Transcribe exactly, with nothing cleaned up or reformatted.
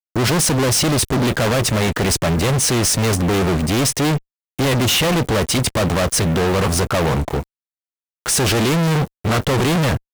уже согласились публиковать мои корреспонденции с мест боевых действий и обещали платить по двадцать долларов за колонку. К сожалению, на то время